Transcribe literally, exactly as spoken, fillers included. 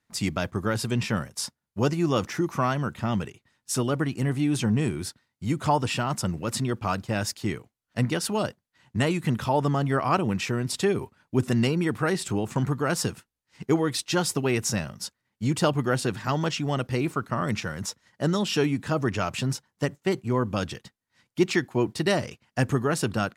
To you by Progressive Insurance. Whether you love true crime or comedy, celebrity interviews or news, you call the shots on what's in your podcast queue. And guess what? Now you can call them on your auto insurance too with the Name Your Price tool from Progressive. It works just the way it sounds. You tell Progressive how much you want to pay for car insurance, and they'll show you coverage options that fit your budget. Get your quote today at progressive dot